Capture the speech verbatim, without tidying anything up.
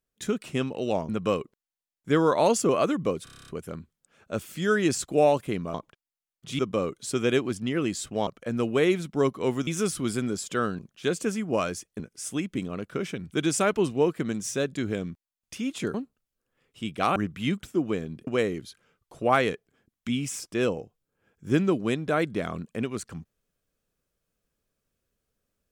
took him along in the boat. There were also other boats with him. A furious squall came up the boat so that it was nearly swamped, and the waves broke over. Jesus was in the stern, just as he was, and sleeping on a cushion. The disciples woke him and said to him, "Teacher," he got rebuked the wind and waves, "Quiet, be still." Then the wind died down, and it was completely